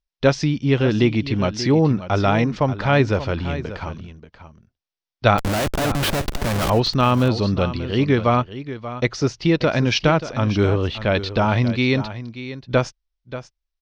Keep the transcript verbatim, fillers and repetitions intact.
dass sie ihre Legitimation allein vom Kaiser verliehen bekamen. Da Leibeigenschaft keine Ausnahme, sondern die Regel war, existierte eine Staatsangehörigkeit dahingehend, dass